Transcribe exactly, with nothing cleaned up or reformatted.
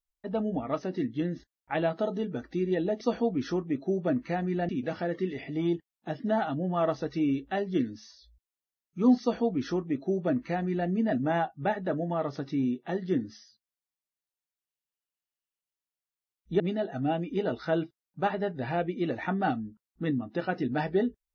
عدم ممارسة الجنس على طرد البكتيريا التي تصح بشرب كوبا كاملا في دخلة الإحليل أثناء ممارسة الجنس. ينصح بشرب كوبا كاملا من الماء بعد ممارسة الجنس. من الأمام إلى الخلف بعد الذهاب إلى الحمام من منطقة المهبل